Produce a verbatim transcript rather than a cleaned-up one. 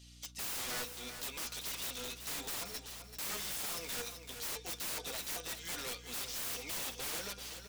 de Marc qui vient de Taïwan. Lui, Fang, donc c'est auteur de La Terre des Bulles aux éditions Miradol.